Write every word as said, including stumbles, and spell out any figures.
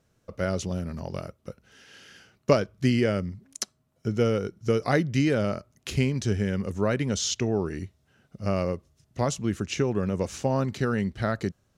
Aslan and all that. But but the um, the the idea came to him of writing a story, uh, possibly for children, of a fawn carrying package